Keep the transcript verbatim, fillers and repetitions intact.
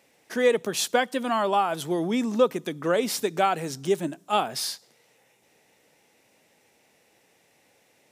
create a perspective in our lives where we look at the grace that God has given us